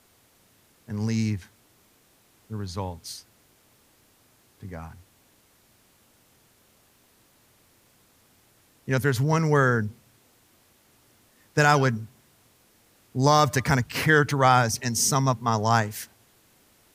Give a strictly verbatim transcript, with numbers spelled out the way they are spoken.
and leave the results to God. You know, if there's one word that I would love to kind of characterize and sum up my life,